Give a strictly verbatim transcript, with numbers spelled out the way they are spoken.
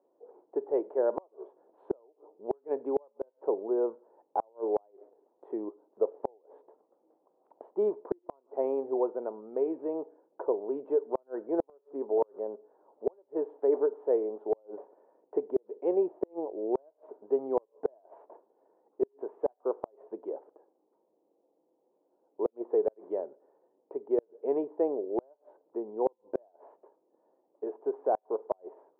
to take care of others. So we're going to do our best to live our life to the fullest. Steve Prefontaine, who was an amazing collegiate runner, University of Oregon, one of his favorite sayings was, to give anything less than your best is to sacrifice the gift. Let me say that again. To give anything less than your best is to sacrifice